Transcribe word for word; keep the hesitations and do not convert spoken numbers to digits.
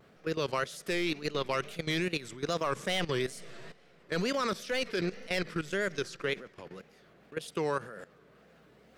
We love our state. We love our communities. We love our families. And we want to strengthen and preserve this great republic. Restore her.